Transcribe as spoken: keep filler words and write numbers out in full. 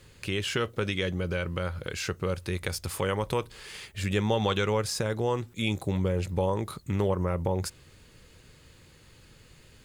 Később pedig egy mederbe söpörték ezt a folyamatot, és ugye ma Magyarországon inkumbens bank, normál bank